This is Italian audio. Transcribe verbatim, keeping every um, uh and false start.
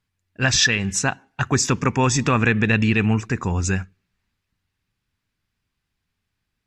La scienza a questo proposito avrebbe da dire molte cose.